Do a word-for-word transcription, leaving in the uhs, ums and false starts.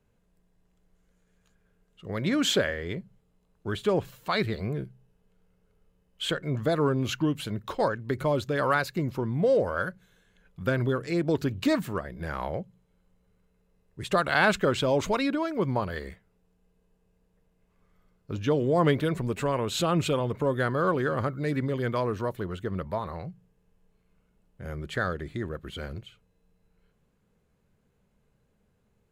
So when you say we're still fighting certain veterans groups in court because they are asking for more than we're able to give right now, we start to ask ourselves, what are you doing with money? As Joe Warmington from the Toronto Sun said on the program earlier, one hundred eighty million dollars roughly was given to Bono and the charity he represents.